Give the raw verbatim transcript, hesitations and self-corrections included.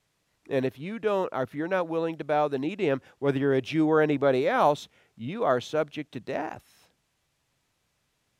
And if you don't, or if you're not willing to bow the knee to him, whether you're a Jew or anybody else, you are subject to death.